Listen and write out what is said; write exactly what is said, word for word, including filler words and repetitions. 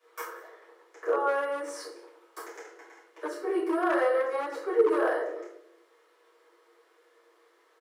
Guys, that's pretty good. I mean, it's pretty good.